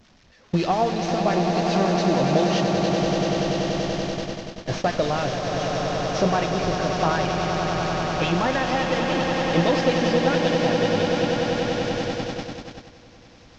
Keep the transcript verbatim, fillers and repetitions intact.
We all need somebody we can turn to emotionally and psychologically. Somebody we can confide in. But you might not have that need. In most cases, you're not going to have that need.